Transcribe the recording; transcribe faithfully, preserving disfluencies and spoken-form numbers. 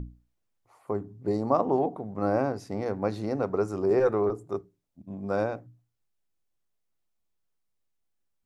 Foi bem maluco, né? Assim, imagina, brasileiro, né?